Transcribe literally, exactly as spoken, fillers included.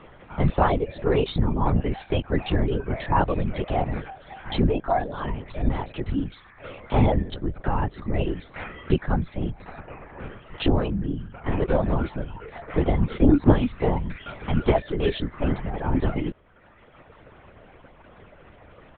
and find inspiration along this sacred journey we're traveling together to make our lives a masterpiece and, with God's grace, become saints. Join me, Annabelle Mosley, for Then Sings My Spirit and Destination Saint Madame David.